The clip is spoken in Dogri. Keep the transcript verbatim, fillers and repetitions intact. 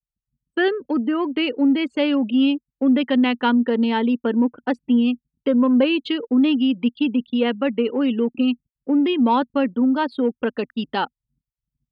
फिल्म उद्योग दे उं'दे सैहयोगियें, उं'दे कन्नै कम्म करने आह्‌ली प्रमुख हस्तियें ते मुंबई च उ'नें गी दिक्खी दिक्खियै बड्डे होए लोकें उं'दी मौत पर डूंह्गा सोग प्रकट कीता।